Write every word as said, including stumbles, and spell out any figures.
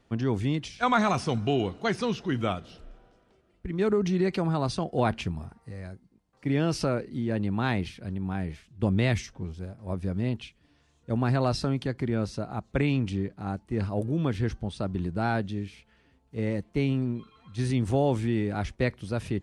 Bom dia, ouvintes. É uma relação boa? Quais são os cuidados? Primeiro, eu diria que é uma relação ótima. É, criança e animais, animais domésticos, é, obviamente, é uma relação em que a criança aprende a ter algumas responsabilidades, é, tem, desenvolve aspectos afetivos